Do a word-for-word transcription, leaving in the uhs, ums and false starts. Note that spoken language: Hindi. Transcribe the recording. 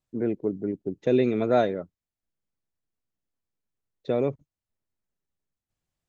बिल्कुल बिल्कुल चलेंगे, मजा आएगा। चलो।